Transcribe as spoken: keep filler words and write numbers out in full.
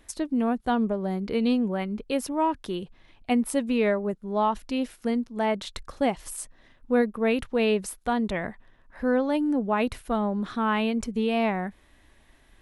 of Northumberland in England is rocky and severe with lofty flint-ledged cliffs, where great waves thunder, hurling the white foam high into the air.